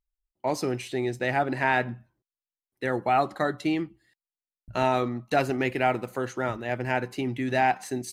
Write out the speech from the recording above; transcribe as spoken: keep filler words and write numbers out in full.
also interesting is they haven't had their wild card team um, doesn't make it out of the first round. They haven't had a team do that since